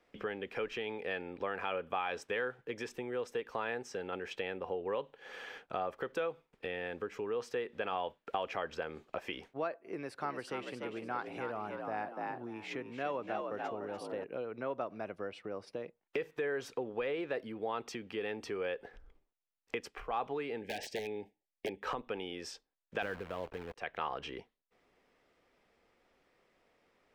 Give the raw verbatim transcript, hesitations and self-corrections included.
deeper into coaching and learn how to advise their existing real estate clients and understand the whole world of crypto and virtual real estate, then I'll I'll charge them a fee. What in this conversation, in this conversation did we not, did we hit, not on hit on that, that we should we know, should about know about virtual real estate, uh, know about metaverse real estate? If there's a way that you want to get into it, it's probably investing in companies that are developing the technology.